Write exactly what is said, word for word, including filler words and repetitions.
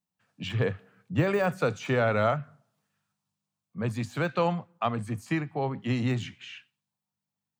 že deliaca čiara medzi svetom a medzi cirkvou je Ježiš.